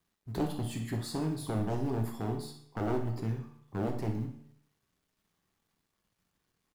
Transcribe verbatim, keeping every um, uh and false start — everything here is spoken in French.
D'autres succursales sont basées en France, en Angleterre, en Italie.